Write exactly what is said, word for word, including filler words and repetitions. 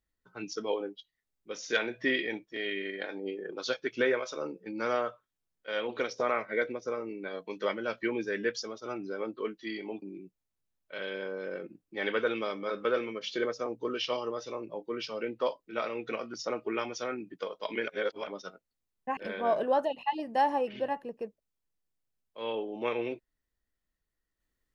هنسيبها ونمشي. بس يعني انت انت يعني نصيحتك ليا مثلا ان انا آه، ممكن استغنى عن حاجات مثلا كنت بعملها في يومي زي اللبس مثلا، زي ما انت قلتي. ممكن آه، يعني بدل ما ما- بدل ما بشتري مثلا كل شهر مثلا او كل شهرين طقم، لا انا ممكن اقضي السنه كلها مثلا بطقمين مثلا. فاهمك، ما هو اه. الوضع الحالي ده هيجبرك لكده. آه، وم-